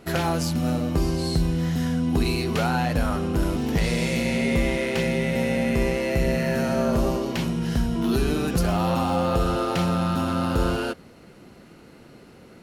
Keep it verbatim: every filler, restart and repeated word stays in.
cosmos, we ride on the pale blue dawn.